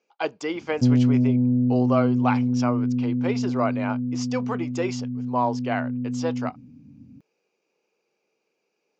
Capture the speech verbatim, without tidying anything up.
a defense which we think, although lacking some of its key pieces right now, is still pretty decent with Myles Garrett, et cetera.